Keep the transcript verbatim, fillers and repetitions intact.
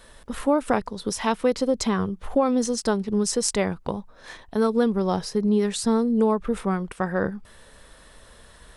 Before Freckles was halfway to the town, poor Missus Duncan was hysterical, and the Limberlost had neither sung nor performed for her.